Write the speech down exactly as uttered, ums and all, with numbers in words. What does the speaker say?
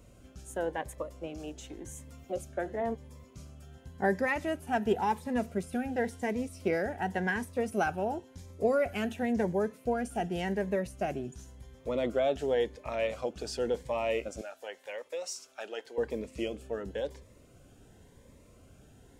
So that's what made me choose this program. Our graduates have the option of pursuing their studies here at the master's level or entering the workforce at the end of their studies. When I graduate, I hope to certify as an athletic therapist. I'd like to work in the field for a bit.